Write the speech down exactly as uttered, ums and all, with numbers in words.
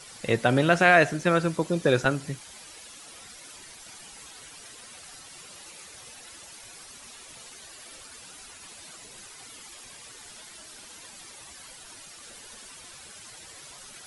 Eh, también la saga de Cell se me hace un poco interesante.